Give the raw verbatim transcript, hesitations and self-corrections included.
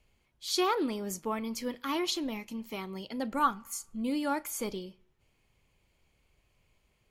Shanley was born into an Irish-American family in the Bronx, New York City.